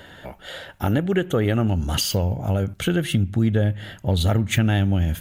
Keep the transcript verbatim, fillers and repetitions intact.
A nebude to jenom maso, ale především půjde o zaručené moje